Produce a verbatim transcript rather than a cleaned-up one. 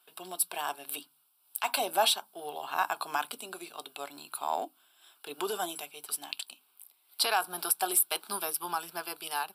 pomôcť práve vy. Aká je vaša úloha ako marketingových odborníkov pri budovaní takejto značky? Včera sme dostali spätnú väzbu, mali sme webinár